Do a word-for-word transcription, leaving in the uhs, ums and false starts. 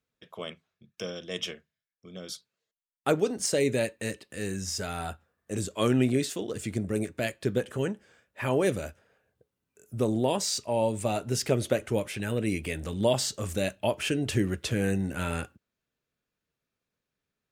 Bitcoin, the ledger. Who knows? I wouldn't say that it is uh, it is only useful if you can bring it back to Bitcoin. However, the loss of, uh, this comes back to optionality again, the loss of that option to return uh,